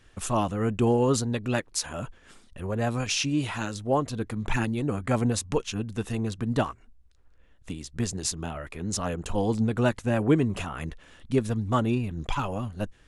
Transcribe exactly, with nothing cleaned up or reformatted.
Her father adores and neglects her, and whenever she has wanted a companion or governess butchered, the thing has been done. These business Americans, I am told, neglect their womenkind, give them money and power, let